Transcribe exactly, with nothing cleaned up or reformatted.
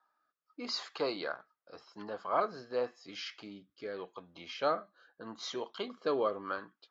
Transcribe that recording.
Isefka-a ad t-naf ɣer sdat ticki yekker uqeddic-a n tsuqilt tawurmant.